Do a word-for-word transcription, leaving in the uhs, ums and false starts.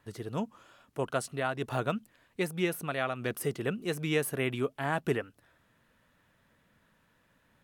ിച്ചിരുന്നു. പോഡ്കാസ്റ്റിന്റെ ആദ്യ ഭാഗം S B S Malayalam വെബ്സൈറ്റിലും എസ് ബി എസ് റേഡിയോ ആപ്പിലും